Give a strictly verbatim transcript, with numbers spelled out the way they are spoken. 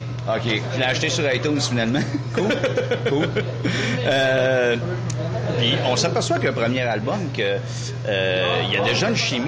OK. Je l'ai acheté sur iTunes, finalement. Cool. Cool. Euh, puis on s'aperçoit que le premier album, que euh, il y a déjà une chimie